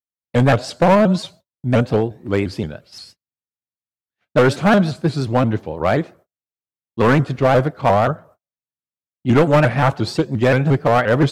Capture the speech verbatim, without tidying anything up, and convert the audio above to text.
And that spawns mental laziness. There's times this is wonderful, right? Learning to drive a car. You don't want to have to sit and get into the car every